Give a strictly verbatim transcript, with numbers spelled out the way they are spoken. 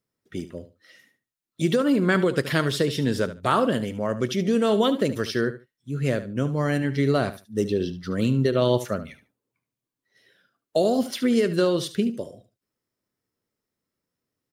people. You don't even remember what the conversation is about anymore, but you do know one thing for sure. You have no more energy left. They just drained it all from you. All three of those people